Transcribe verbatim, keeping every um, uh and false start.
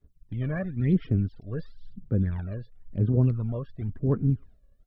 The United Nations lists bananas as one of the most important